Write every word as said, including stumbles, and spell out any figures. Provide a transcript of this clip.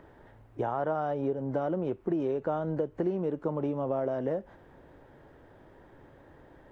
யாராயிருந்தாலும் எப்படி ஏகாந்தத்திலையும் இருக்க முடியும் அவளால?